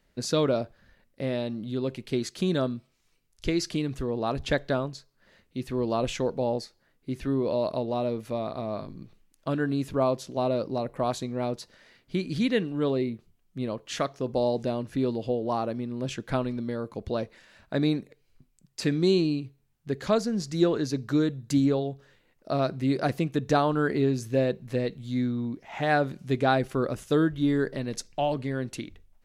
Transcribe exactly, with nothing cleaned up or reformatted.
Minnesota, and you look at Case Keenum, Case Keenum threw a lot of checkdowns. He threw a lot of short balls. He threw a, a lot of uh, um, underneath routes, a lot of a lot of crossing routes. He he didn't really, you know, chuck the ball downfield a whole lot. I mean, unless you're counting the miracle play. I mean, to me, the Cousins deal is a good deal. Uh, the I think the downer is that that you have the guy for a third year and it's all guaranteed.